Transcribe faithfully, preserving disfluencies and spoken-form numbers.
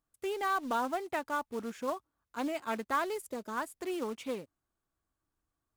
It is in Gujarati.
વસ્તીના બાવન ટકા પુરુષો અને અડતાલીસ ટકા સ્ત્રીઓ છે.